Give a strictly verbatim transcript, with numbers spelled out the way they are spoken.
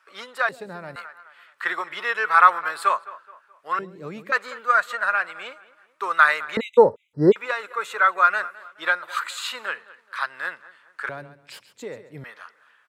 인자하신 하나님, 그리고 미래를 바라보면서 오늘 여기까지 인도하신 하나님이 또 나의 미래도 예비할 것이라고 하는 이런 확신을 갖는 그러한 축제입니다.